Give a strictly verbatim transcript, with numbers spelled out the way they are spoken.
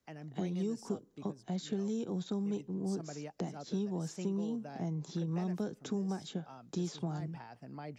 And you could actually also make moods that he was singing and he mumbled too much, this one.